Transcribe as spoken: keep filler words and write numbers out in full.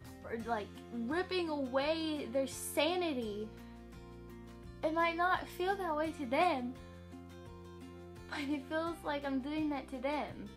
or like ripping away their sanity. It might not feel that way to them, but it feels like I'm doing that to them.